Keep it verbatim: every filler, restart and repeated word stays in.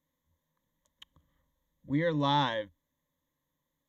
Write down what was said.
We are live.